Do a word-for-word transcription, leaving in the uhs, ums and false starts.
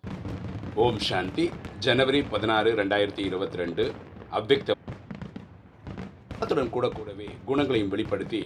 ஓம் சாந்தி. ஜனவரி பதினாறு ரெண்டாயிரத்தி இருபத்தி ரெண்டு. அவ்யக்த கூட கூடவே குணங்களையும் வெளிப்படுத்தி